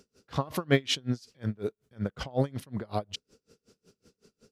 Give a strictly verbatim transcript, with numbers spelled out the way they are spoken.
confirmations and the and the calling from God